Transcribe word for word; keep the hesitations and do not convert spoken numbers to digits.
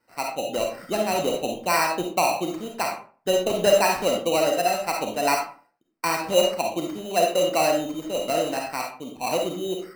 ครับผมเดี๋ยวยังไงเดี๋ยวผมจะติดต่อคุณพึ่งกับโดยเป็นโดยการส่วนตัวเลยก็ได้ครับผมจะรับอาเคสของคุณพึ่งไว้เป็นกรณีพิเศษได้เลยนะครับคุณขอให้คุณพึ่ง